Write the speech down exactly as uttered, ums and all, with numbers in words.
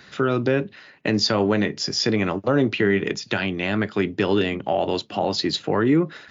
for a bit. And so when it's sitting in a learning period, it's dynamically building all those policies for you.